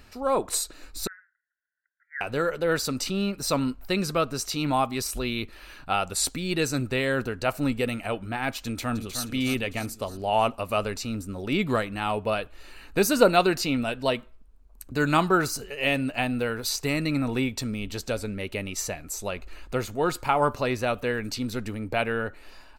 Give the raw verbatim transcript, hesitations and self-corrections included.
strokes. So yeah, there there are some team some things about this team. Obviously, uh, the speed isn't there. They're definitely getting outmatched in terms in of terms speed of against a lot of other teams in the league right now. But this is another team that, like, their numbers and and their standing in the league to me just doesn't make any sense. Like, there's worse power plays out there and teams are doing better.